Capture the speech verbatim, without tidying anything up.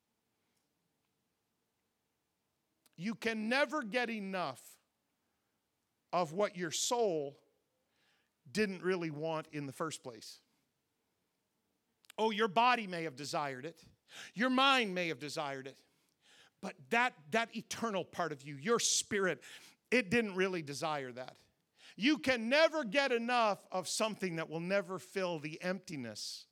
You can never get enough of what your soul didn't really want in the first place. Oh, your body may have desired it. Your mind may have desired it. But that, that eternal part of you, your spirit, it didn't really desire that. You can never get enough of something that will never fill the emptiness